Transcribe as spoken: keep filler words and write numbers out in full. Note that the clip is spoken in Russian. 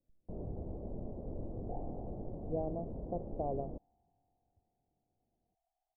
Яма портала.